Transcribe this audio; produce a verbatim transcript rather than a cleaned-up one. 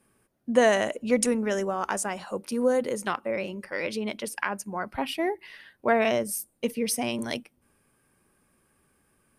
the "you're doing really well as I hoped you would" is not very encouraging, it just adds more pressure. Whereas if you're saying like